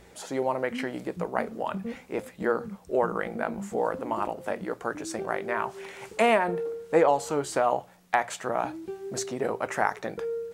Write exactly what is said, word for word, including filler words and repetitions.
So you want to make sure you get the right one if you're ordering them for the model that you're purchasing right now. And they also sell extra mosquito attractant